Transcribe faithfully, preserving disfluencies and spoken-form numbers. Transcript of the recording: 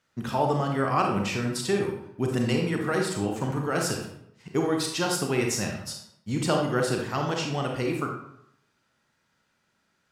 And call them on your auto insurance too, with the Name Your Price tool from Progressive. It works just the way it sounds. You tell Progressive how much you want to pay for